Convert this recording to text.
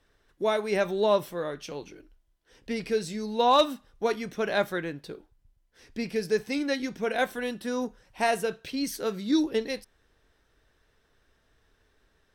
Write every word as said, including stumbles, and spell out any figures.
why we have love for our children. Because you love what you put effort into. Because the thing that you put effort into has a piece of you in it.